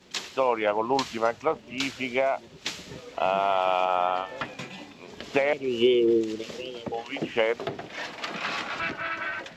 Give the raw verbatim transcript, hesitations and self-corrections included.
vittoria con l'ultima in classifica, uh, serie convincente